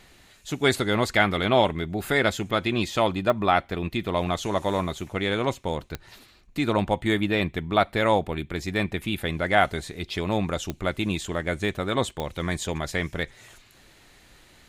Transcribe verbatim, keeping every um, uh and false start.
Su questo che è uno scandalo enorme. Bufera su Platini, soldi da Blatter, un titolo a una sola colonna sul Corriere dello Sport. Titolo un po' più evidente, Blatteropoli, presidente FIFA indagato e c'è un'ombra su Platini sulla Gazzetta dello Sport, ma insomma sempre